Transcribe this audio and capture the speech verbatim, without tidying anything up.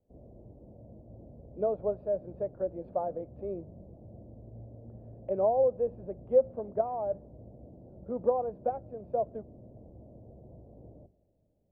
Notice what it says in Second Corinthians five eighteen. And all of this is a gift from God, who brought us back to himself through